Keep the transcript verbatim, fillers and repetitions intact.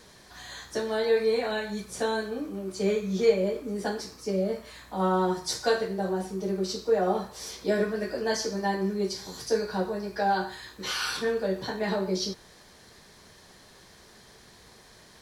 정말 여기 이천 제이 회 인삼축제 어, 축하드린다고 말씀드리고 싶고요. 여러분들 끝나시고 난 후에 저쪽에 가보니까 많은 걸 판매하고 계시고